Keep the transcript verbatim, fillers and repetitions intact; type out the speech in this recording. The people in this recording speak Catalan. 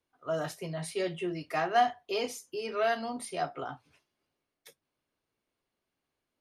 La destinació adjudicada és irrenunciable.